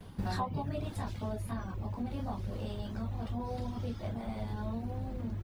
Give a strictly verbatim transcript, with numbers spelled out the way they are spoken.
เขาก็ไม่ได้จับโทรศัพท์เขาก็ไม่ได้บอกตัวเองเขาขอโทษเขาผิดไปแล้ว